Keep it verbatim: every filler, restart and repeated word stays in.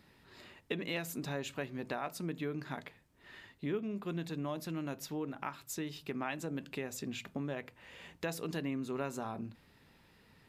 Im ersten Teil sprechen wir dazu mit Jürgen Hack. Jürgen gründete neunzehnhundertzweiundachtzig gemeinsam mit Kerstin Stromberg das Unternehmen Sodasahn.